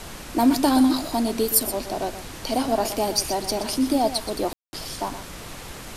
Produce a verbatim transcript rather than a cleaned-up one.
Намартаа анх ухааны дээд сургуульд ороод тариа хураалтын ажлаар жаргалантын аж ахуйд явах боллоо.